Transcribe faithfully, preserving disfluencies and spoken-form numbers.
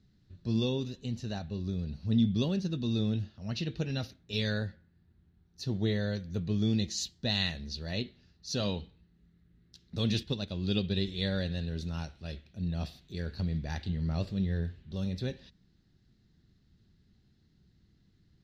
blow into that balloon. When you blow into the balloon, I want you to put enough air to where the balloon expands, right? So don't just put like a little bit of air and then there's not like enough air coming back in your mouth when you're blowing into it.